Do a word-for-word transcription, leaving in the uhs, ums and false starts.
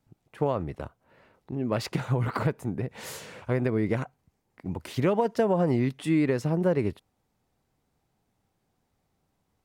좋아합니다. 맛있게 나올 것 같은데. 아, 근데 뭐 이게, 하, 뭐 길어봤자 뭐 한 일주일에서 한 달이겠죠.